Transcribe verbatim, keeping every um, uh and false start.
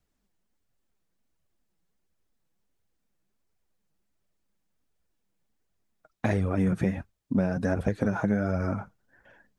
ايوه ايوه فاهم بقى، ده على فكره حاجه